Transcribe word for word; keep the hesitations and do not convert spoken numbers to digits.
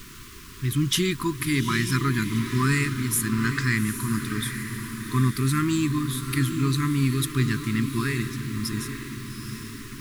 Es un chico que va desarrollando un poder y está en una academia con otros, con otros amigos, que los amigos pues ya tienen poderes. Entonces